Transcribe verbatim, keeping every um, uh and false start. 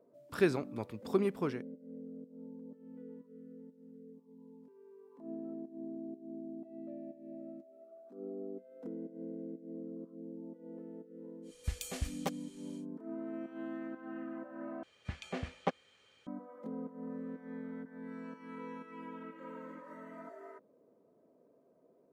présent dans ton premier projet.